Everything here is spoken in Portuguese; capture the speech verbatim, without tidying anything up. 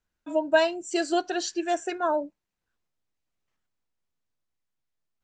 estavam bem se as outras estivessem mal.